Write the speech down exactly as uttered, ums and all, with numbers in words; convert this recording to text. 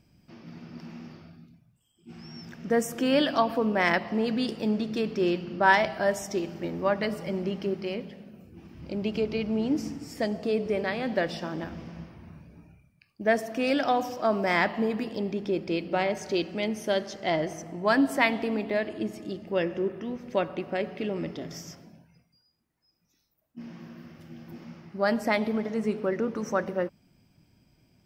The scale of a map may be indicated by a statement. What is indicated? Indicated means संकेत देना या दर्शाना. The scale of a map may be indicated by a statement such as one centimeter is equal to two hundred forty-five kilometers. one centimeter is equal to two hundred forty-five.